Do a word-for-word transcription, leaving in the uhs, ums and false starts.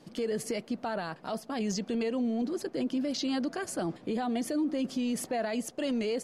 querer se equiparar aos países de primeiro mundo, você tem que investir em educação. E realmente você não tem que esperar espremer